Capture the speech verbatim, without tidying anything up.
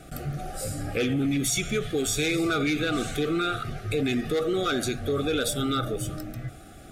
El municipio posee una vida nocturna en en torno al sector de la Zona Rosa.